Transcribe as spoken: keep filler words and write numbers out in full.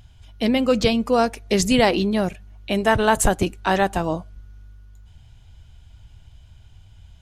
Hemengo jainkoak ez dira inor, endar latzatik haratago.